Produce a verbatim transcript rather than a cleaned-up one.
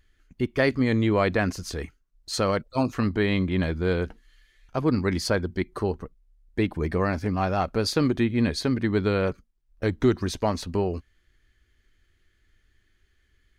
it gave me a new identity. So I'd gone from being, you know, the, I wouldn't really say the big corporate bigwig or anything like that, but somebody, you know, somebody with a, a good, responsible